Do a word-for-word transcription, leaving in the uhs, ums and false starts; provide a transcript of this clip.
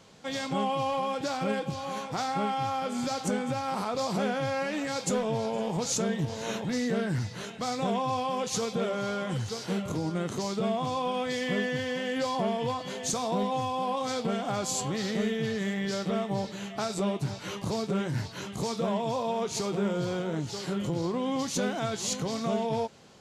یه مادرت حضرت زهرا هیت و حسینیه بنا شده خون خدایی آقا صاحب اصلی غم و عزاد خود خدا شده خروش اشک و